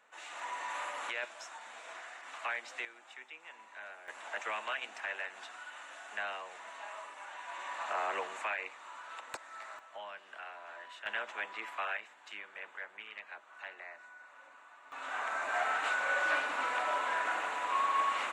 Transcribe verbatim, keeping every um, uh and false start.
Yep, I'm still shooting an, uh, a drama in Thailand now. Uh, Long Fai on uh, channel twenty-five จี เอ็ม เอ็ม Grammy นะครับ Thailand